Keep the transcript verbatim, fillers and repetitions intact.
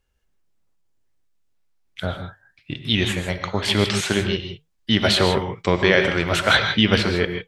あ、いいいですね。なんかこう仕事するにいい場所と出会えたと言いますか、いい場所で